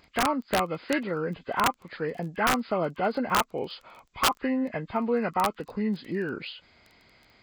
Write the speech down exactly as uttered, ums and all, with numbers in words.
downsell the fiddler into the apple tree, and down fell a dozen apples, popping and tumbling about the Queen's ears.